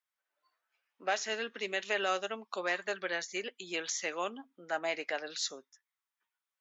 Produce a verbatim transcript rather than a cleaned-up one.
Va ser el primer velòdrom cobert del Brasil i el segon d'Amèrica del Sud.